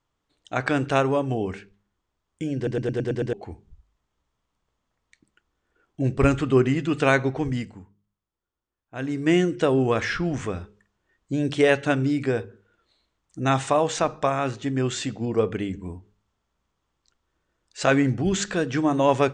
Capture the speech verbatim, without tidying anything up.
a cantar o amor, um pranto dorido trago comigo, alimenta-o a chuva, inquieta amiga, na falsa paz de meu seguro abrigo. Saio em busca de uma nova